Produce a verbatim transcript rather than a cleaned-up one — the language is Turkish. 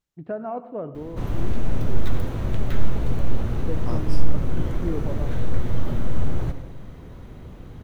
Bir tane at vardı o. At. Düşüyor falan.